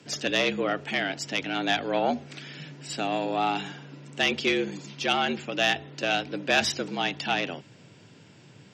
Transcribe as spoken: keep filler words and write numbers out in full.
today who are parents taking on that role. So uh, thank you, John, for that, uh, the best of my title.